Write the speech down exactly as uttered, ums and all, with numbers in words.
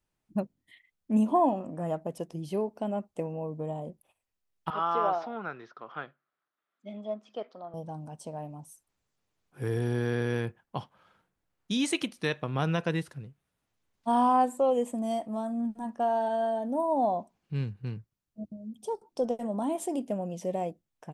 日本がやっぱりちょっと異常かなって思うぐらい、こっちああ、そはうなんですか。はい。全然チケットの値段が違います。へえ。あ、いい席って言ったらやっぱ真ん中ですかね。ああ、そうですね。真ん中の、うんうん。うんちょっとでも前すぎても見づらいか